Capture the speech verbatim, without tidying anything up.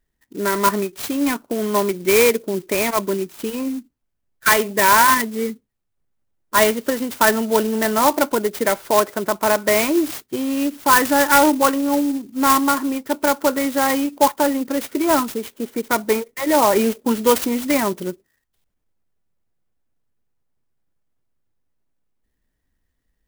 na marmitinha com o nome dele, com o tema bonitinho, a idade. Aí depois a gente faz um bolinho menor para poder tirar foto e cantar parabéns. E faz a, a, o bolinho na marmita para poder já ir cortadinho para as crianças, que fica bem melhor. E com os docinhos dentro.